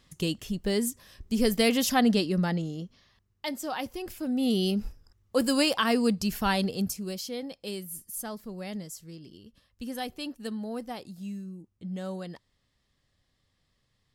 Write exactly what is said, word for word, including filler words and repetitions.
gatekeepers because they're just trying to get your money. And so I think for me, or the way I would define intuition is self-awareness, really. Because I think the more that you know and